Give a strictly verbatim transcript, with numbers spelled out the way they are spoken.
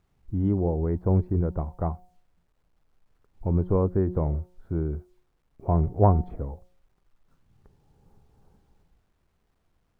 以我为中心的祷告。我们说这种是妄妄求。